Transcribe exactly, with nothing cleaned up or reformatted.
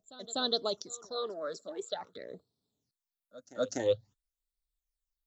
It sounded like his Clone Wars voice actor. Okay. Okay.